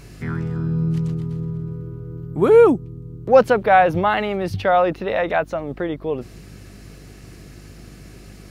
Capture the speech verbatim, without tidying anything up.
Woo! What's up guys, my name is Charlie. Today I got something pretty cool to